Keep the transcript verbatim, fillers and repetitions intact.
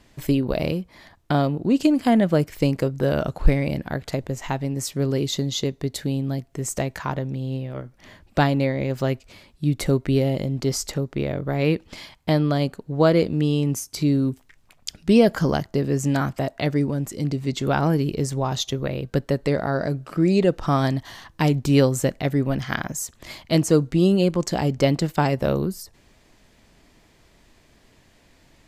healthy way, um, we can kind of like think of the Aquarian archetype as having this relationship between like this dichotomy or binary of like utopia and dystopia, right? And like what it means to be a collective is not that everyone's individuality is washed away, but that there are agreed upon ideals that everyone has. And so being able to identify those